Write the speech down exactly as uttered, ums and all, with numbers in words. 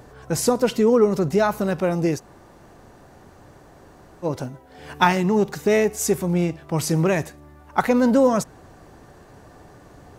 Dhe sot është i ulur në të djathën e Perëndisë. Botën. Ai nuk do të kthehet si fëmijë, por si mbret. A ke menduar